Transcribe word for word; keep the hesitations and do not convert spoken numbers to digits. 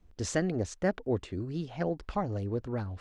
Descending a step or two, he held parley with Ralph.